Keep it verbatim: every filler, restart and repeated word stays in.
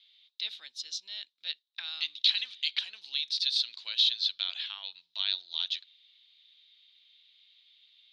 difference, isn't it? But um, it kind of it kind of leads to some questions about how biological